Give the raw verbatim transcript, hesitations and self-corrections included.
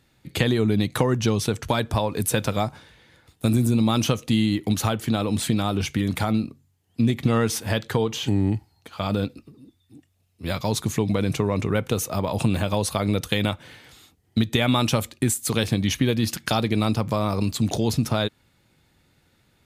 Kelly Olynyk, Corey Joseph, Dwight Powell et cetera, dann sind sie eine Mannschaft, die ums Halbfinale, ums Finale spielen kann. Nick Nurse, Head Coach, mhm. gerade ja, rausgeflogen bei den Toronto Raptors, aber auch ein herausragender Trainer. Mit der Mannschaft ist zu rechnen. Die Spieler, die ich gerade genannt habe, waren zum großen Teil